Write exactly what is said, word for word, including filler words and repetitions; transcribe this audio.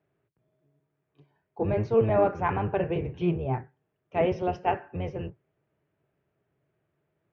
Començo el meu examen per Virgínia, que és l'estat més antic.